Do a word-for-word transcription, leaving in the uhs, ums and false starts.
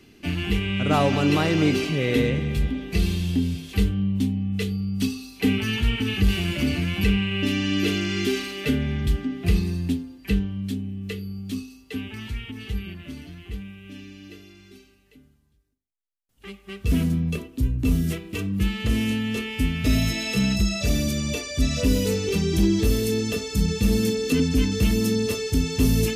เรามันไม่มีเขต